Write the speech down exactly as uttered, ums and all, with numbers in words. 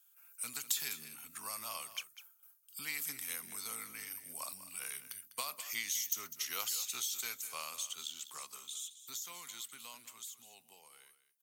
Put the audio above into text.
and the tin had run out, leaving him with only one leg. But he stood just as steadfast as his brothers. The soldiers belonged to a small boy.